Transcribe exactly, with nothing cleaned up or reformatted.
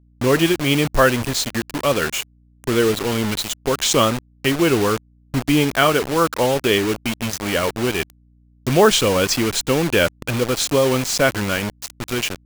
nor did it mean imparting his secret to others, for there was only Missus Quark's son, a widower, who being out at work all day would be easily outwitted, the more so as he was stone deaf and of a slow and saturnine disposition.